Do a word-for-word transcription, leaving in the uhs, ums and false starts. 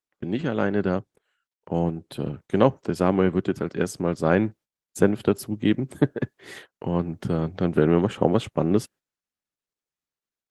bin nicht alleine da. Und äh, genau, der Samuel wird jetzt als erstes mal seinen Senf dazugeben. Und äh, dann werden wir mal schauen, was Spannendes